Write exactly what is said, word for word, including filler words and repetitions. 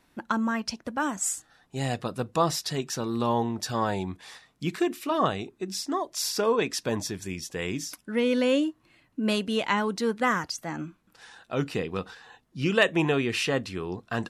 I might take the bus. Yeah, but the bus takes a long time. You could fly. It's not so expensive these days. Really? Maybe I'll do that then. Okay, well, you let me know your schedule and